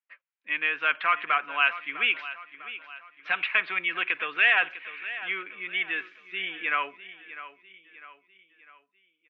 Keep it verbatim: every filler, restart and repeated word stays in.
And as I've talked about in the last few weeks, sometimes when you look at those ads, you, you need to see, you know,